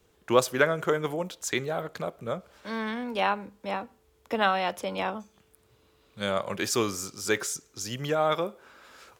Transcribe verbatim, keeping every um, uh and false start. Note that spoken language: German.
Du hast wie lange in Köln gewohnt? Zehn Jahre knapp, ne? Mm, ja, ja, genau, ja, zehn Jahre. Ja, und ich so sechs, sieben Jahre.